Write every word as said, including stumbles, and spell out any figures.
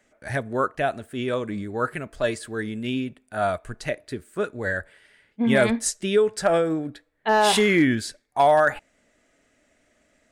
have worked out in the field or you work in a place where you need uh, protective footwear, mm-hmm. you know, steel-toed uh, shoes are